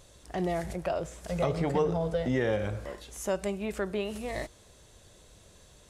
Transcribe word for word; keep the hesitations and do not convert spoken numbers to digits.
And there it goes. Again, okay, you can well, hold it. Yeah. So thank you for being here.